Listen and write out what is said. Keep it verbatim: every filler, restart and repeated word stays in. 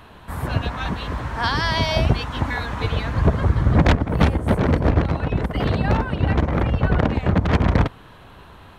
So that might be hi. Making her own video. Yes. Oh, you say yo, you have to say yo again.